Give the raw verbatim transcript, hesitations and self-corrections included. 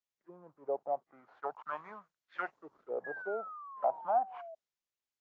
Bring into the complete search menu, search for services, task match.